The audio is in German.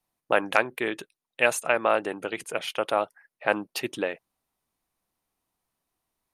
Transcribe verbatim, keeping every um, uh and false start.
Mein Dank gilt erst einmal dem Berichterstatter, Herrn Titley.